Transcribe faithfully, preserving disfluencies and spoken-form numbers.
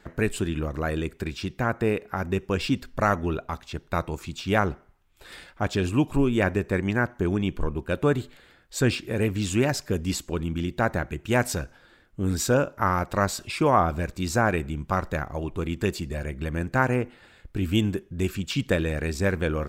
prețurilor la electricitate a depășit pragul acceptat oficial. Acest lucru i-a determinat pe unii producători să-și revizuiască disponibilitatea pe piață, însă a atras și o avertizare din partea autorității de reglementare privind deficitele rezervelor